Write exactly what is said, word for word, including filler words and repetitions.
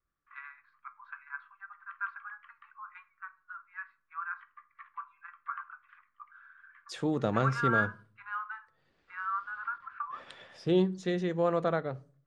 Es responsabilidad suya contactarse con el técnico e indicar los días y horas disponibles para tal efecto. Chuta, ¿Me más voy a... encima. ¿Tiene dónde, ¿tiene dónde anotar, por favor? Sí, sí, sí, puedo anotar acá.